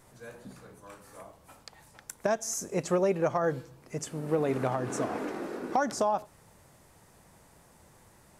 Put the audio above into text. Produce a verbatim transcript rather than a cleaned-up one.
Is that just like hard soft? That's, it's related to hard, it's related to hard soft. Hard soft